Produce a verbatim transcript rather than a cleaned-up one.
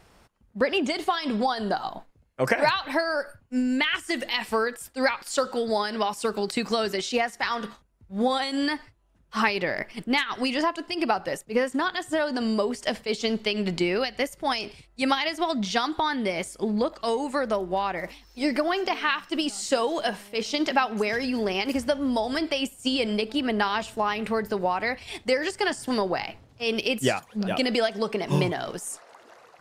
Brittany did find one though. Okay. Throughout her massive efforts throughout circle one while circle two closes, she has found one hider. Now we just have to think about this because it's not necessarily the most efficient thing to do at this point. You might as well jump on this, look over the water. You're going to have to be so efficient about where you land because the moment they see a Nicki Minaj flying towards the water, they're just gonna swim away, and it's yeah, yeah. gonna be like looking at minnows.